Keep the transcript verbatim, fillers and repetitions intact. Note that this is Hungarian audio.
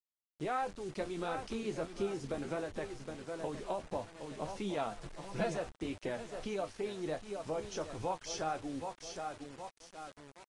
Jártunk-e mi már kéz a kézben veletek, ahogy apa a fiát vezették-e ki a fényre, vagy csak vakságunk?